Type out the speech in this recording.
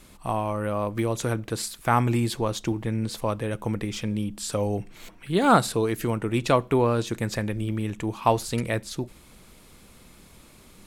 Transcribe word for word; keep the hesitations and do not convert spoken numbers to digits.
or uh, we also help the families who are students for their accommodation needs. So yeah, so if you want to reach out to us, you can send an email to housing at